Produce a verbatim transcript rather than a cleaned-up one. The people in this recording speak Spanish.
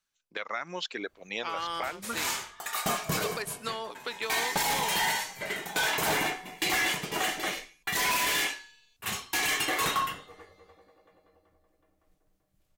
de ramos que le ponían ah, las palmas. Sí. Pues no, pues yo...